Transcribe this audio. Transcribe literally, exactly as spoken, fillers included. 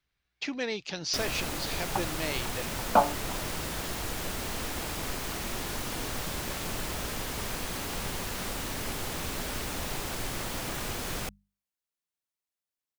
Too many concessions have been made.